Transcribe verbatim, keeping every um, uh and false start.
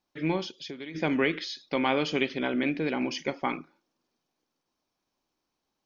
En los ritmos se utilizan breaks tomados originalmente de la música funk.